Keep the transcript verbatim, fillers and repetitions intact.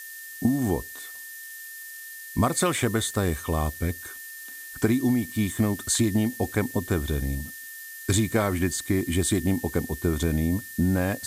Úvod. Marcel Šebesta je chlápek, který umí kýchnout s jedním okem otevřeným. Říká vždycky, že s jedním okem otevřeným, ne